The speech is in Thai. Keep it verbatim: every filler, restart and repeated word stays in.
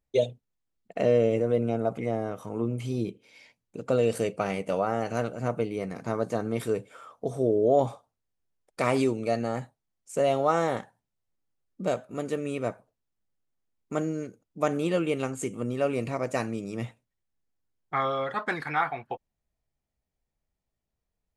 เดี๋ยวเออจะเป็นงานรับปริญญาของรุ่นพี่แล้วก็เลยเคยไปแต่ว่าถ้าถ้าไปเรียนอะท่าพระจันทร์ไม่เคยโอ้โหไกลอยู่เหมือนกันนะแสดงว่าแบบมันจะมีแบบมันวันนี้เราเรียนรังสิตวันนี้เราเรียนท่าพระจันทร์มีอย่างนี้ไหมเอ่อถ้าเป็นคณะของผม